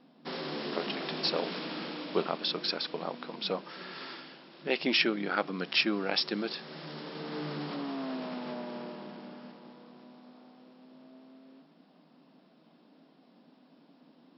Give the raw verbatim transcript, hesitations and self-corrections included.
project itself will have a successful outcome. So making sure you have a mature estimate